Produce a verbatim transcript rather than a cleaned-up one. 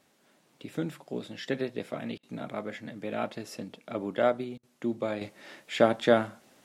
Die fünf großen Städte der Vereinigten Arabischen Emirate sind Abu Dhabi, Dubai, Schardscha,